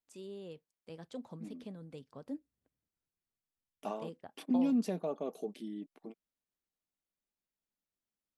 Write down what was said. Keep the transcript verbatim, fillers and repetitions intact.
집 내가 좀 음. 검색해 놓은 데 있거든? 나 내가 어. 풍년제가가 거기 본